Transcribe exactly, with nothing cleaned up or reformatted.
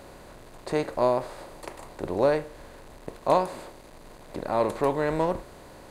take off the delay, hit off, get out of program mode,